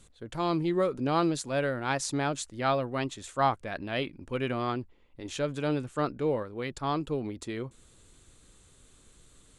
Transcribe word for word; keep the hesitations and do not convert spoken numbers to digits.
So Tom, he wrote the anonymous letter, and I smouched the yaller wench's frock that night and put it on and shoved it under the front door the way Tom told me to.